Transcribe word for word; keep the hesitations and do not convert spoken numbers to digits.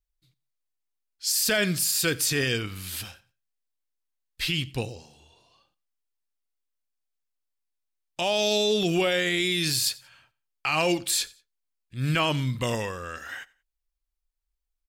sensitive people. Always outnumber